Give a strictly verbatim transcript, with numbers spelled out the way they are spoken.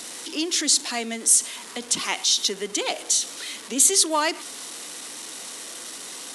interest payments attached to the debt. This is why